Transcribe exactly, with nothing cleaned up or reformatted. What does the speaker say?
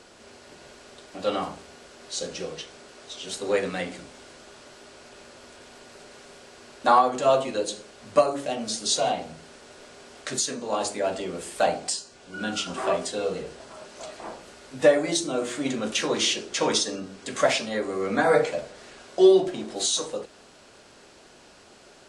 I don't know, said George. It's just the way they make them. Now, I would argue that both ends the same could symbolise the idea of fate. We mentioned fate earlier. There is no freedom of choice, choice in Depression-era America. All people suffer.